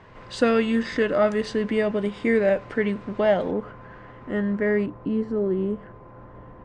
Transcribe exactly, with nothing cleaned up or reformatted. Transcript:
So you should obviously be able to hear that pretty well and very easily.